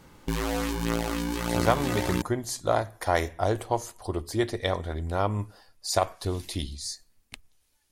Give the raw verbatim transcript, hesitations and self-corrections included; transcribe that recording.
Zusammen mit dem Künstler Kai Althoff produzierte er unter dem Namen Subtle Tease.